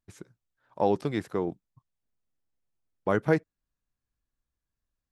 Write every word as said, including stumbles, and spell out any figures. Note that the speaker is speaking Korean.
있어요. 아, 어떤 게 있을까요? 말파이트